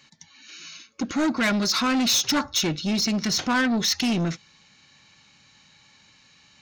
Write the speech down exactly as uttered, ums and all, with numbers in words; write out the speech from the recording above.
The program was highly structured, using the spiral scheme of